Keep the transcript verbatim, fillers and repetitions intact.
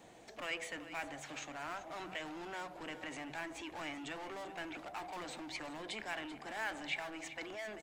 Proiect se va desfășura împreună cu reprezentanții O N G-urilor, pentru că acolo sunt psihologi care lucrează și au experiență